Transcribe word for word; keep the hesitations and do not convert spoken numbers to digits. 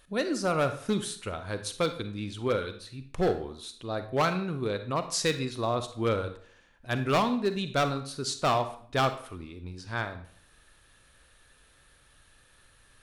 When Zarathustra had spoken these words, he paused, like one who had not said his last word, and long did he balance the staff doubtfully in his hand.